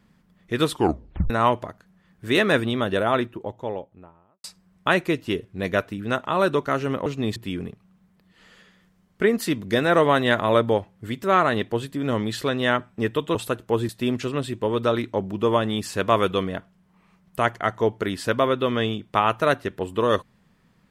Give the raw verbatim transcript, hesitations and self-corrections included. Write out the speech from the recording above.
Je to skôr naopak. Vieme vnímať realitu okolo nás, aj keď je negatívna, ale dokážeme ožnistívny. Princíp generovania alebo vytváranie pozitívneho myslenia je toto stať pozitívnym, čo sme si povedali o budovaní sebavedomia. Tak ako pri sebavedomí pátrate po zdrojoch